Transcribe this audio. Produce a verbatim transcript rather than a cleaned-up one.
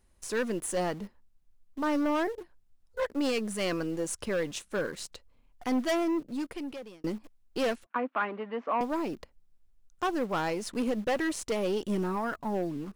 The servant said, "My lord, let me examine this carriage first, and then you can get in if I find it is all right. Otherwise we had better stay in our own."